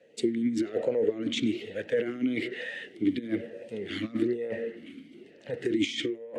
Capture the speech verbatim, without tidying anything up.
Celý zákon o válečných veteránech, kde hlavně tedy šlo